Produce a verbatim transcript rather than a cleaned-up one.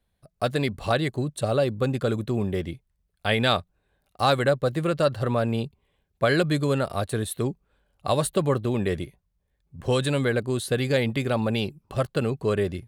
అతని భార్యకు చాలా ఇబ్బంది కలుగుతూ ఉండేది. అయినా ఆవిడ పతివ్రతా ధర్మాన్ని పళ్ళబిగువున ఆచరిస్తూ అవస్థపడుతూ ఉండేది. భోజనం వేళకు సరిగా ఇంటికి రమ్మని భర్తను కోరేది.